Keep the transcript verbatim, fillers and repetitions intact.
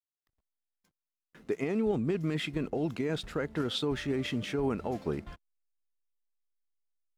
The annual Mid-Michigan Old Gas Tractor Association Show in Oakley